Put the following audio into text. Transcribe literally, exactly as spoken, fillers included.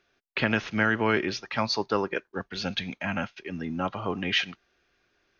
Kenneth Maryboy is the council delegate representing Aneth in the Navajo Nation.